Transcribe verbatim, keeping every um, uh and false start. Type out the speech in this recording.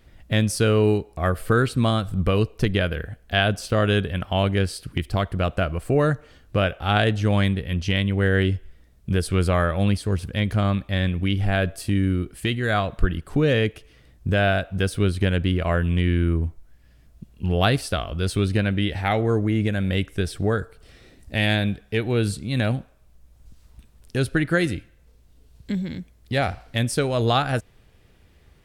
And so our first month both together, ads started in August. We've talked about that before, but I joined in January. This was our only source of income, and we had to figure out pretty quick that this was going to be our new lifestyle. This was going to be, how were we going to make this work? And it was, you know, it was pretty crazy. Mm-hmm. Yeah. And so a lot has